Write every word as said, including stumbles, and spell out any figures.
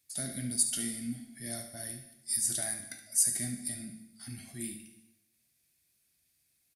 The industry in Phaya Bai is ranked second in Anhui.